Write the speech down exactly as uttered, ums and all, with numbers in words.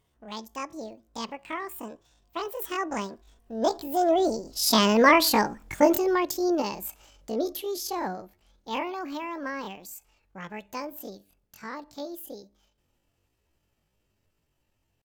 Reg W., Deborah Carlson, Francis Halbling, Nick Zinri, Shannon Marshall, Clinton Martinez, Dimitri Shove, Aaron O'Hara Myers, Robert Dunseith, Todd Casey,